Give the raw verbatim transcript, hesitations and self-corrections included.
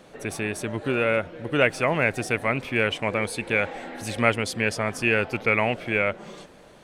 C'est, c'est beaucoup, de, beaucoup d'action, mais c'est le fun. Puis euh, je suis content aussi que physiquement, je me suis bien senti euh, tout le long. Puis euh,